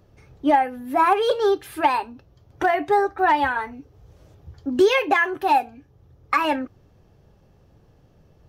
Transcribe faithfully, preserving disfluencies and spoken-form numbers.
Your very neat friend, Purple Crayon. Dear Duncan, I am